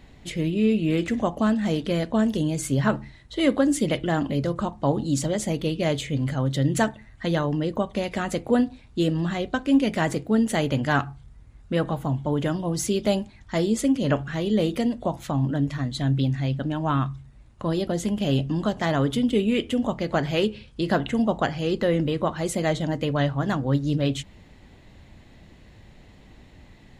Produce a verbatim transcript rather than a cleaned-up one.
處於與中國關係嘅關鍵嘅時刻，需要軍事力量嚟到確保二十一世紀嘅全球準則係由美國嘅價值觀而唔係北京嘅價值觀制定㗎。美國國防部長奧斯汀喺星期六喺里根國防論壇上邊係咁樣話：過一個星期，五角大樓專注於中國嘅崛起，以及中國崛起對美國喺世界上嘅地位可能會意味住